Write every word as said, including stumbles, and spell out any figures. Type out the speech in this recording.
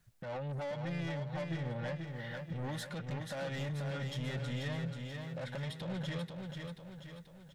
É um hobby, hobby meu, né? Música tem que estar ali no meu dia a dia, praticamente todo dia.